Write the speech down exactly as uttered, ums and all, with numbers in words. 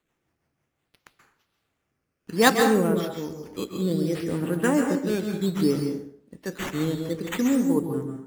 Я поняла, что ну, если он рыдает, это к беде, это к смерти, это к чему угодно.